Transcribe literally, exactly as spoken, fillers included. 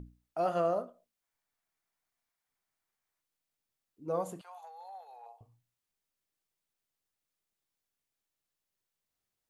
Aham. Nossa, que horror.